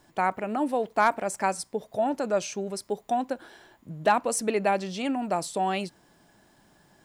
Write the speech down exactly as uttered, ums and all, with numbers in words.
tá? Para não voltar para as casas por conta das chuvas, por conta da possibilidade de inundações.